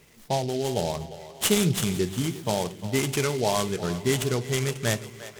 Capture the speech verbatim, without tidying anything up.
Follow along. Changing the default digital wallet or digital payment method